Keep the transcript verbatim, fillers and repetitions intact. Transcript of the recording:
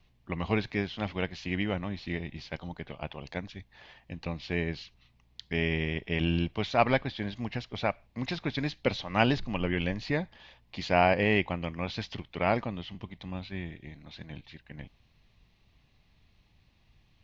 Lo mejor es que es una figura que sigue viva, ¿no? Y sigue, y está como que a tu alcance. Entonces, eh, él pues habla cuestiones, muchas cosas, muchas cuestiones personales como la violencia, quizá eh, cuando no es estructural, cuando es un poquito más, eh, eh, no sé, en el circo, en el...